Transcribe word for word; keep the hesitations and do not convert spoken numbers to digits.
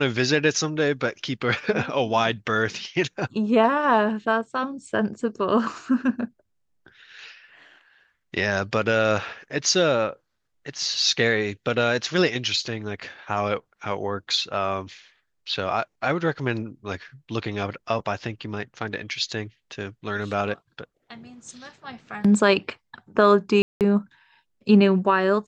to visit it someday, but keep a, a wide berth, you know? Yeah, that sounds sensible. Yeah, but uh it's uh it's scary, but uh it's really interesting like how it how it works. Um so I I would recommend like looking up up. I think you might find it interesting to learn about it. Sure. But I mean, some of my friends like they'll do, you know, wild